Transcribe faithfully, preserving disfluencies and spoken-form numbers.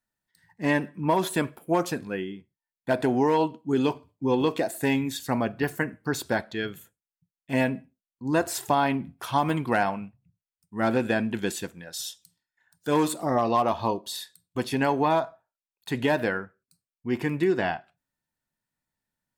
And most importantly, that the world will look, will look at things from a different perspective, and let's find common ground rather than divisiveness. Those are a lot of hopes, but you know what? Together, we can do that.